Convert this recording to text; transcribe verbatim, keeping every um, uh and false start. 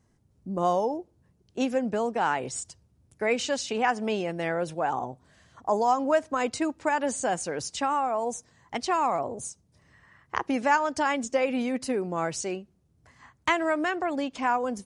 Mo, even Bill Geist. Gracious, she has me in there as well, along with my two predecessors, Charles and Charles. Happy Valentine's Day to you too, Marcy. And remember Lee Cowan's